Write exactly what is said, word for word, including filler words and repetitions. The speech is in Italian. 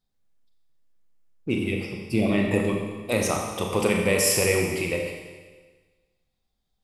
Sì, effettivamente, po- esatto, potrebbe essere utile.